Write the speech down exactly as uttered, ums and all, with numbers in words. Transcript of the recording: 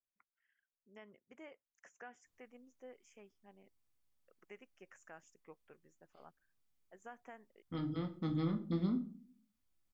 Yani bir de kıskançlık dediğimizde şey hani dedik ya kıskançlık yoktur bizde falan. E Zaten Hı hı hı hı hı. hı.